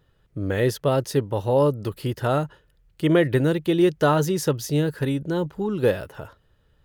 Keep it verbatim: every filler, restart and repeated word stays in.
मैं इस बात से बहुत दुखी था कि मैं डिनर के लिए ताज़ी सब्ज़ियाँ खरीदना भूल गया था।